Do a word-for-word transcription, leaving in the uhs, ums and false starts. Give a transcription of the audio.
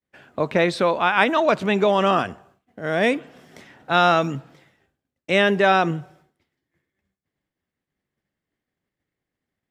Okay, so I, I know what's been going on, all right? Um, and um,